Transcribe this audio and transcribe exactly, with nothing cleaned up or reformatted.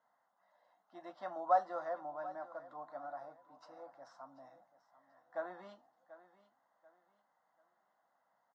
कि देखिए मोबाइल जो है, मोबाइल में आपका दो कैमरा है, पीछे है क्या सामने है। कभी भी कभी भी